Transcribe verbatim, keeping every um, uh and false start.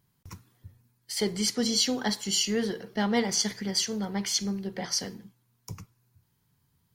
Cette disposition astucieuse permet la circulation d'un maximum de personnes.